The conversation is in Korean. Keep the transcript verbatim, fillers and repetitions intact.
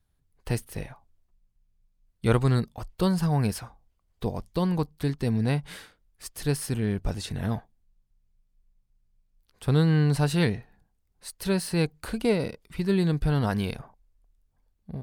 테스트예요. 여러분은 어떤 상황에서 또 어떤 것들 때문에 스트레스를 받으시나요? 저는 사실 스트레스에 크게 휘둘리는 편은 아니에요. 어,